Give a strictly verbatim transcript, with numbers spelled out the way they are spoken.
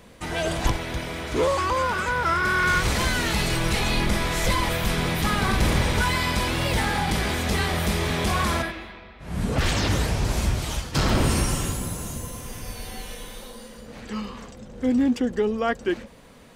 An intergalactic